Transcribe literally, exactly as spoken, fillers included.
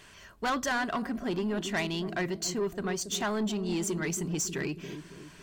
Well done on completing your training over two of the most challenging years in recent history.